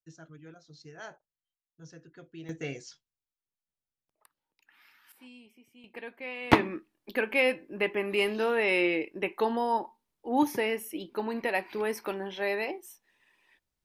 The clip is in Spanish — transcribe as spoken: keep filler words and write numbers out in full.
desarrollo de la sociedad. No sé, ¿tú qué opinas de eso? Sí, sí, sí, creo que, creo que dependiendo de, de cómo uses y cómo interactúes con las redes,